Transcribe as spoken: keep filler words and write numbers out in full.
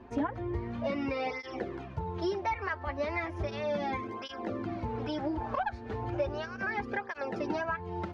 En el kinder me ponían a hacer dibujos. Tenía un maestro que me enseñaba